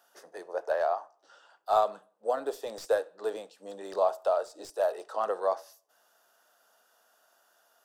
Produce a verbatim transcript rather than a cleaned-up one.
different people that they are. Um, one of the things that living in community life does is that it kind of rough